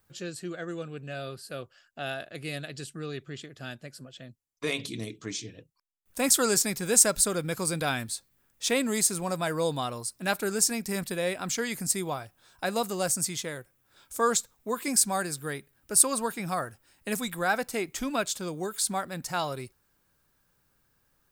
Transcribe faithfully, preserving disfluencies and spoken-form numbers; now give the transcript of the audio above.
coaches who everyone would know. So uh, again, I just really appreciate your time. Thanks so much, Shane. Thank you, Nate. Appreciate it. Thanks for listening to this episode of Mickles and Dimes. Shane Reese is one of my role models, and after listening to him today, I'm sure you can see why. I love the lessons he shared. First, working smart is great, but so is working hard. And if we gravitate too much to the work smart mentality,